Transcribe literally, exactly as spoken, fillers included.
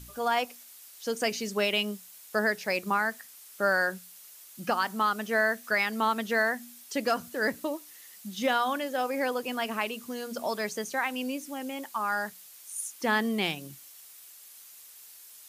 alike. She looks like she's waiting for her trademark for godmomager, grandmomager to go through. Joan is over here looking like Heidi Klum's older sister. I mean, these women are stunning.